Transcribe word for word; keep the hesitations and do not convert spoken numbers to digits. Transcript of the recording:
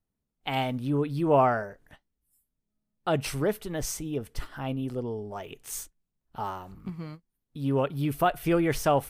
and you you are adrift in a sea of tiny little lights. Um, mm-hmm. You you f- feel yourself